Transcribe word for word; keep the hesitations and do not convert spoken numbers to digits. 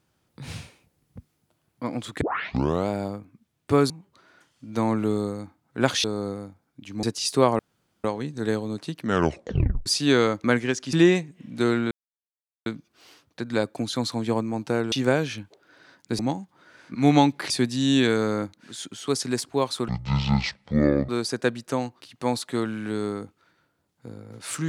En tout cas, euh, pose dans le l'archi euh, du monde cette histoire, alors oui, de l'aéronautique, mais alors aussi euh, malgré ce qu'il est de le- peut-être de la conscience environnementale, archivage de ce moment, moment qui se dit euh, so- soit c'est l'espoir, soit le désespoir de cet habitant qui pense que le euh, flux